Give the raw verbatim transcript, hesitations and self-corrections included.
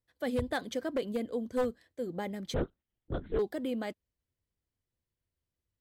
và hiến tặng cho các bệnh nhân ung thư từ ba năm trước. Mặc dù cắt đi mái